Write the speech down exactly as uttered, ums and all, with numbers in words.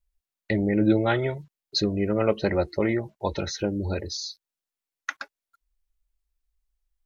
En menos de un año, se unieron al observatorio otras tres mujeres.